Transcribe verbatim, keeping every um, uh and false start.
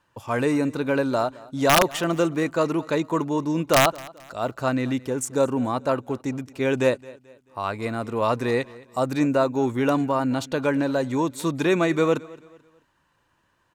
ಹಳೆ ಯಂತ್ರಗಳೆಲ್ಲ ಯಾವ್ ಕ್ಷಣದಲ್ ಬೇಕಾದ್ರೂ ಕೈ ಕೊಡ್ಬೋದು ಅಂತ ಕಾರ್ಖಾನೆಲಿ ಕೆಲ್ಸ್ಗಾರ್ರು ಮಾತಾಡ್ಕೊತಿದ್ದಿದ್ ಕೇಳ್ದೆ. ಹಾಗೇನಾದ್ರೂ ಆದ್ರೆ ಅದ್ರಿಂದಾಗೋ ವಿಳಂಬ, ನಷ್ಟಗಳ್ನೆಲ್ಲ ಯೋಚ್ಸುದ್ರೇ ಮೈಬೆವರ್ತ್.